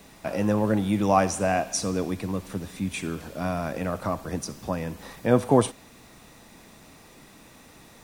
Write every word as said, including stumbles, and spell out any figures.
And then we're going to utilize that so that we can look for the future uh, in our comprehensive plan. And of course,